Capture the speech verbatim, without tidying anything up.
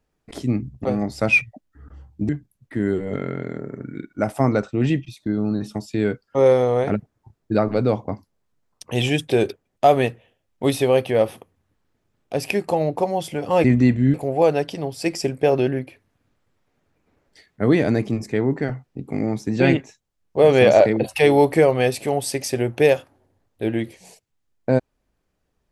Anakin, Ouais. en sachant que euh, la fin de la trilogie, puisqu'on est censé euh, Ouais, ouais, à la ouais. c'est Dark Vador, quoi. Et juste. euh, Ah, mais. Oui, c'est vrai que. à f- Est-ce que quand on commence le un et Dès le début, qu'on voit Anakin, on sait que c'est le père de Luke? ah oui, Anakin Skywalker, et qu'on sait Oui. direct Ouais, que c'est mais un euh, Skywalker. Skywalker, mais est-ce qu'on sait que c'est le père de Luke?